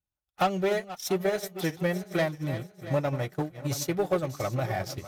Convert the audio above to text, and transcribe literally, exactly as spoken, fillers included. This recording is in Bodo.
आं बे सिवेज ट्रिटमेन्ट प्लान्टनि मोनामनायखौ इसेबो हजम खालामनो हायासै।